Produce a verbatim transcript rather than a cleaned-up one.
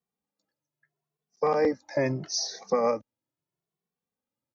Fivepence farthing.